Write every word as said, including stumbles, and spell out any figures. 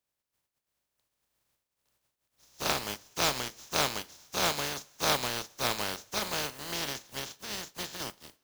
Самые, самые, самые, самые, самые, самые, самые в мире смешные смешилки.